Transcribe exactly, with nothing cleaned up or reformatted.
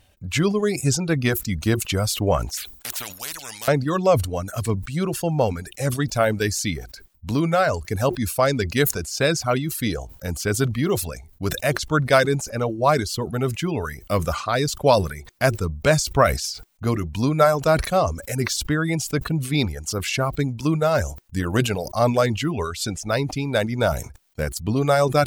Jewelry isn't a gift you give just once. It's a way to remind your loved one of a beautiful moment every time they see it. Blue Nile can help you find the gift that says how you feel and says it beautifully, with expert guidance and a wide assortment of jewelry of the highest quality at the best price. Go to Blue Nile dot com and experience the convenience of shopping Blue Nile, the original online jeweler since nineteen ninety-nine. That's Blue Nile dot